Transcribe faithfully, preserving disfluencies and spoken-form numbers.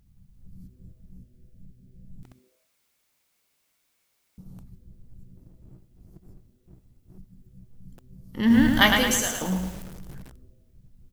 Mm-hmm, I think so.